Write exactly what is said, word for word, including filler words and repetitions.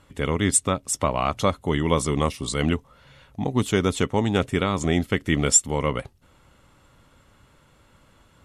terorista, spavača koji ulaze u našu zemlju, moguće je da će pominjati razne infektivne stvorove.